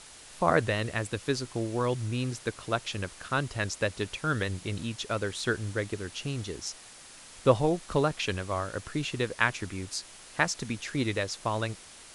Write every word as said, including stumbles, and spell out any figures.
Far then as the physical world means the collection of contents that determine in each other certain regular changes, the whole collection of our appreciative attributes has to be treated as falling